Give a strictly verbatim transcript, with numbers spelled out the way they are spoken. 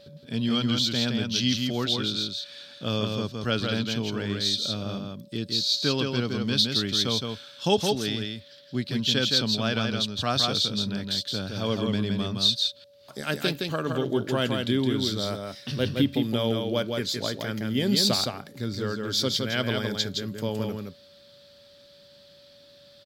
and you, and understand, you understand the G-forces of a presidential race, uh, it's, it's still a bit of a mystery. mystery. So hopefully we can, we can shed, shed some light on this process, process in the next uh, however, however many, many months. I think, I think part, part of what we're trying, trying to do is uh, let, let people know what it's like, like on the inside, because there, there's such an avalanche of info and